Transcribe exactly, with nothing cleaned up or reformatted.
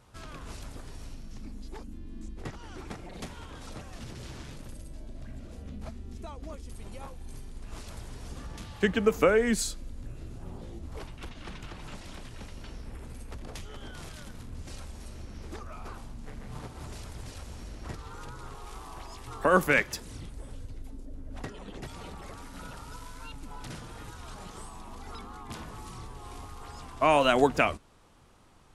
Start worshiping, yo. Kick in the face. Perfect. Oh, that worked out